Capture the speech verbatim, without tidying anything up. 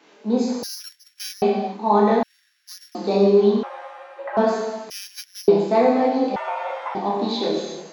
This honor was genuine because the ceremony and officials